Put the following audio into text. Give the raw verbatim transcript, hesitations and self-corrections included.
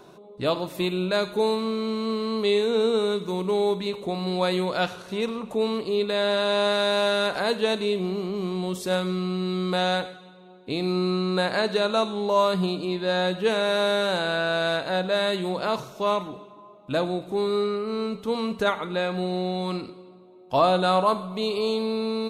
يغفر لكم من ذنوبكم ويؤخركم إلى أجل مسمى إن أجل الله إذا جاء لا يؤخر لو كنتم تعلمون قال رب إن